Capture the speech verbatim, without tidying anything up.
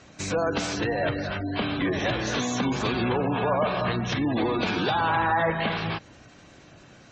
Success, you had a supernova and you was like